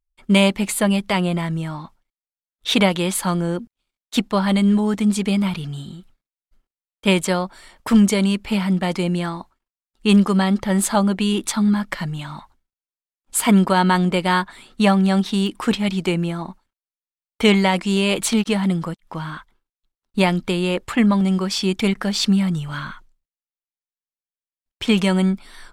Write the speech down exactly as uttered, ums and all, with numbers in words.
내 백성의 땅에 나며 희락의 성읍 기뻐하는 모든 집에 나리니 대저 궁전이 패한 바 되며 인구 많던 성읍이 적막하며 산과 망대가 영영히 굴혈이 되며 들나귀에 즐겨하는 곳과 양떼에 풀 먹는 곳이 될 것이며니와 필경은